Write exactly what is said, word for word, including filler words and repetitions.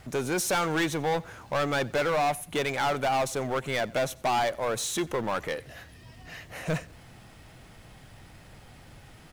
Does this sound reasonable, or am I better off getting out of the house and working at Best Buy or a supermarket?